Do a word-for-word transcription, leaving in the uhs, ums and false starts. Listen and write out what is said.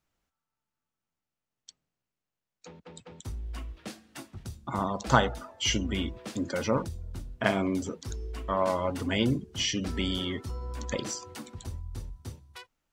uh, type should be integer, and uh, domain should be base.